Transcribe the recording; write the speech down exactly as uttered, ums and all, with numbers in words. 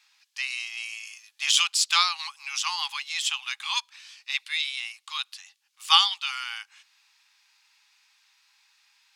des, des auditeurs nous ont envoyé sur le groupe. Et puis, écoute, vendre un...